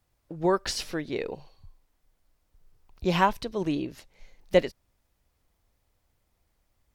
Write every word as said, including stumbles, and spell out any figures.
works for you, you have to believe that it's